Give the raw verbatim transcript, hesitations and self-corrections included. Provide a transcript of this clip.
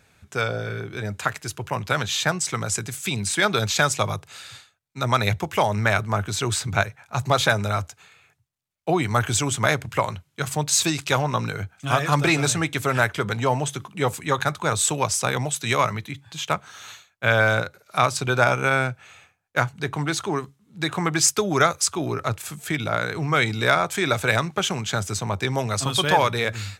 rent taktiskt på planet, även känslomässigt. Det finns ju ändå en känsla av att när man är på plan med Marcus Rosenberg, att man känner att oj, Marcus Rosenberg är på plan. Jag får inte svika honom nu. Han, nej, han brinner så mycket för den här klubben. Jag, måste, jag, jag kan inte gå här och såsa. Jag måste göra mitt yttersta. Eh, alltså det där... Eh, ja, det kommer bli skor... Det kommer bli stora skor att fylla, omöjliga att fylla för en person, känns det som att det är många som ja, får ta det,